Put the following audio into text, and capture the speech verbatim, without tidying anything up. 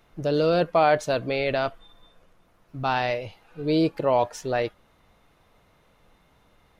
The lower parts are made up by weak rocks like